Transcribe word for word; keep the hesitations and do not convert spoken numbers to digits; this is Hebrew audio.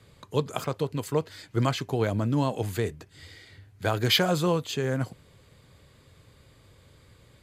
עוד החלטות נופלות, ומשהו קורה, המנוע עובד. וההרגשה הזאת שאנחנו...